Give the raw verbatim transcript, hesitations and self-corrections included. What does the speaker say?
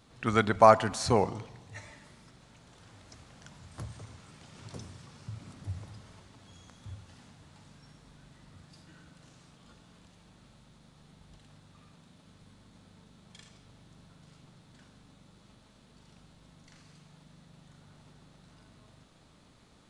to the departed soul.